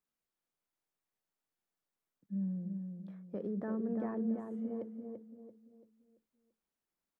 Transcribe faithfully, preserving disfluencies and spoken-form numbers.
Hmm. Ya idamın gelmesi